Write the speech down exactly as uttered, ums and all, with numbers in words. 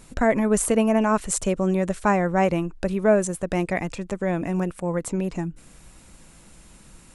partner was sitting at an office table near the fire writing, but he rose as the banker entered the room and went forward to meet him.